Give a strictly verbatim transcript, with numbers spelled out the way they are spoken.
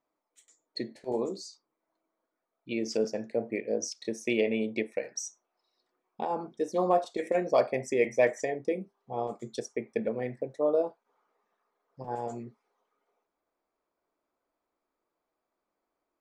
to tools, users and computers to see any difference. Um, there's not much difference. I can see exact same thing. Uh, it just picked the domain controller. Um,